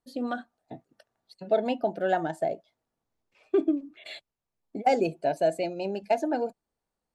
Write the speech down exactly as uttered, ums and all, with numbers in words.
soy más práctica. Si por mí compro la masa hecha. Ya listo, o sea, si en mi en mi caso me gusta